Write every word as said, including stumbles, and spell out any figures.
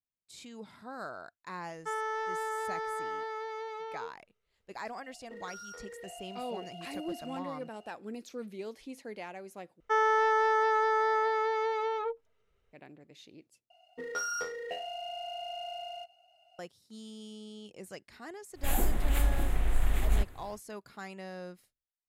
to her as this sexy guy. Like, I don't understand why he takes the same oh, form that he took with the mom. I was wondering about that. When it's revealed he's her dad, I was like, get under the sheets. Like, he is like kind of seductive to her, and like also kind of